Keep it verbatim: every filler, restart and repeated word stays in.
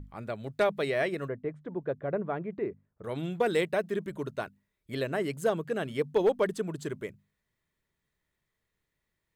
அந்த முட்டாப்பய என்னோட டெக்ஸ்ட் புக்க கடன் வாங்கிட்டு ரொம்ப லேட்டா திருப்பி குடுத்தான், இல்லனா எக்ஸாமுக்கு நான் எப்பவோ படிச்சு முடிச்சிருப்பேன்.